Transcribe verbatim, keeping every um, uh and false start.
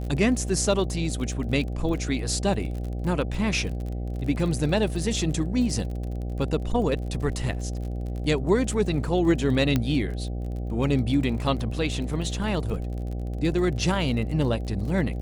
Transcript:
Against the subtleties which would make poetry a study, not a passion, it becomes the metaphysician to reason, but the poet to protest. Yet Wordsworth and Coleridge are men in years, the one imbued in contemplation from his childhood, the other a giant in intellect and learning.